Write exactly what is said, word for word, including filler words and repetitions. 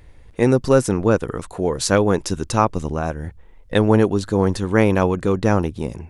In the pleasant weather, of course, I went to the top of the ladder, and when it was going to rain, I would go down again,